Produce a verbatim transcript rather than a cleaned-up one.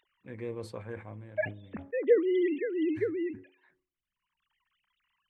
إجابة صحيحة مية في المية.